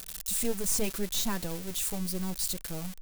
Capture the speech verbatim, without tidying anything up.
to feel the sacred shadow which forms an obstacle,